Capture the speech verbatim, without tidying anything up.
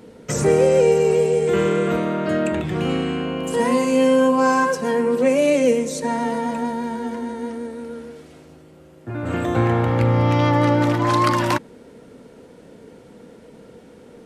Tell you what the reason.